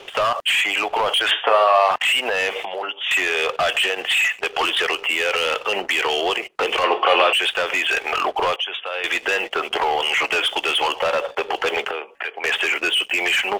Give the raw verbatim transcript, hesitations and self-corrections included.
și lucrul acesta ține mulți agenți de poliție rutieră în birouri pentru a lucra la aceste avize. Lucrul acesta, evident, într-un județ cu dezvoltare atât de puternică precum este județul Timiș, nu